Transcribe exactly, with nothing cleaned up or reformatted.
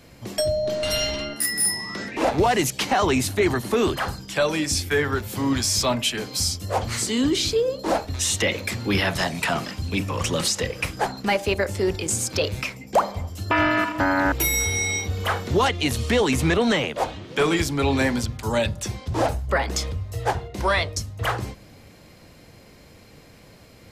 What is Kelly's favorite food? Kelly's favorite food is sun chips. Sushi? Steak. We have that in common. We both love steak. My favorite food is steak. What is Billy's middle name? Billy's middle name is Brent. Brent. Brent.